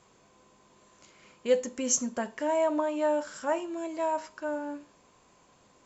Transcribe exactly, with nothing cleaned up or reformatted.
эта песня такая моя хай малявка